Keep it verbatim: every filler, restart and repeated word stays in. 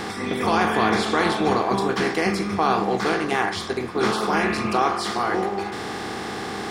The firefighter sprays water onto a gigantic pile or burning ash that includes flames and dark smoke.